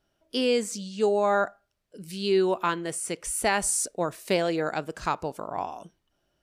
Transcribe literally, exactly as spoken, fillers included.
is your view on the success or failure of the cup overall?